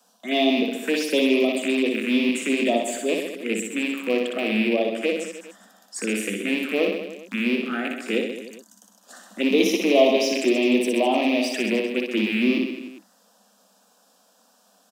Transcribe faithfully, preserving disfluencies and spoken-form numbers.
And the first thing we want to do with vue two.swift is import our U I kit. So we say import U I kit. And basically all this is doing is allowing us to work with the U